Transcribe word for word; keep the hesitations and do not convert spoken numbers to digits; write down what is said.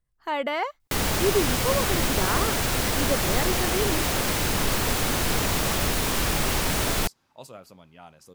அட, இது இப்பவும் கிடைக்குதா? இத தயாரிக்கிறதே Also have some on Giannis.